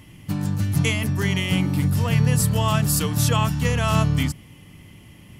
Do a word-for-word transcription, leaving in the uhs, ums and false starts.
Inbreeding can claim this one, so chalk it up. These